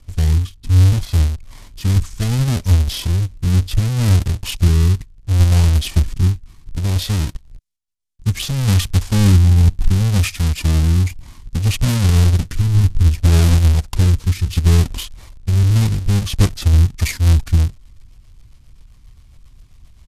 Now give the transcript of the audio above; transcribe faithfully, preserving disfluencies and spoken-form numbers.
vice nothing. So your final answer in the ten-year Oxford on the minus fifty, but that's it. We've seen this before in one of our previous tutorials, but just know now that it can happen as well when you have coefficients of x, and you needn't be expecting it just walking.